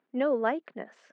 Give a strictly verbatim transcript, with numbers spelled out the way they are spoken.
no likeness.